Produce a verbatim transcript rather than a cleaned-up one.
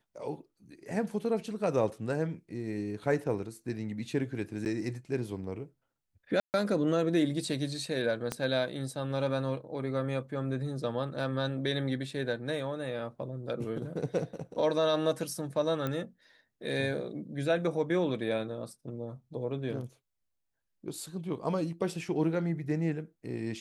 Ya o, hem fotoğrafçılık adı altında hem e, kayıt alırız. Dediğin gibi içerik üretiriz, e- editleriz onları. Ya kanka bunlar bir de ilgi çekici şeyler. Mesela insanlara ben or- origami yapıyorum dediğin zaman hemen benim gibi şey der. Ne o ne ya falan der böyle. Oradan anlatırsın falan hani. Ee, güzel bir hobi olur yani aslında. Doğru diyor. Evet. Yok, sıkıntı yok ama ilk başta şu origamiyi bir deneyelim. E,